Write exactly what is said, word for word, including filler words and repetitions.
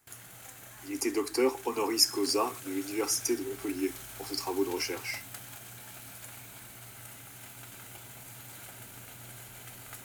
Il était docteur honoris causa de l'université de Montpellier pour ses travaux de recherche.